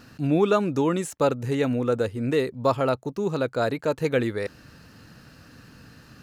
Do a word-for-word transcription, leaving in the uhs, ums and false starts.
ಮೂಲಮ್ ದೋಣಿ ಸ್ಪರ್ಧೆಯ ಮೂಲದ ಹಿಂದೆ ಬಹಳ ಕುತೂಹಲಕಾರಿ ಕಥೆಗಳಿವೆ.